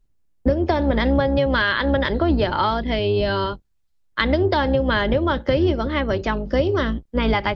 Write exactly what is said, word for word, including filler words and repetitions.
Đứng tên mình anh Minh, nhưng mà anh Minh ảnh có vợ thì ờ, ảnh đứng tên, nhưng mà nếu mà ký thì vẫn hai vợ chồng ký mà. Này là tài